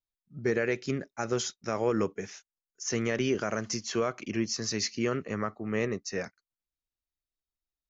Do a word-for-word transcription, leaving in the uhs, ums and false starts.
Berarekin ados dago Lopez, zeinari garrantzitsuak iruditzen zaizkion emakumeen etxeak.